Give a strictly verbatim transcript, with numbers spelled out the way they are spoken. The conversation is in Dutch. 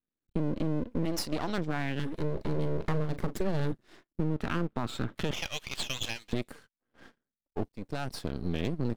in, in mensen die anders waren en in, in, in andere culturen moeten aanpassen. Kreeg je ook iets van zijn blik op die plaatsen mee? Want ik